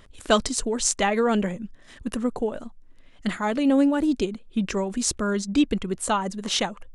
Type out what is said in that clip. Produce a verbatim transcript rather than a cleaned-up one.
He felt his horse stagger under him with the recoil, and hardly knowing what he did, he drove his spurs deep into its sides with a shout.